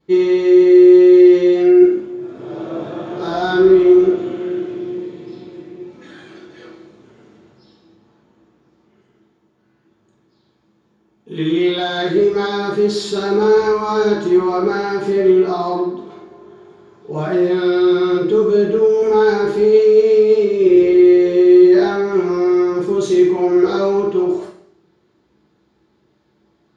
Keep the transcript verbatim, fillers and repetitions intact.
آمين. لله ما في السماوات وما في الأرض وإن تبدوا ما في أنفسكم أو تخفوه